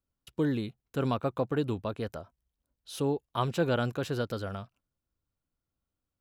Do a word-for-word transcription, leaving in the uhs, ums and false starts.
पडली तर म्हाका कपडे धुंवपाक येता. सो, आमच्या घरांत कशें जाता जाणा